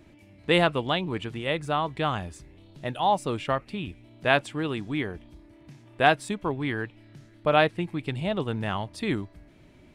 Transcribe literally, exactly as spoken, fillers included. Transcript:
They have the language of the exiled guys, and also sharp teeth. That's really weird. That's super weird, but I think we can handle them now, too.